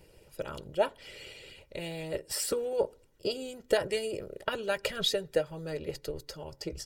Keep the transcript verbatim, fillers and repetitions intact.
för andra. Eh, så inte, det, alla kanske inte har möjlighet att ta till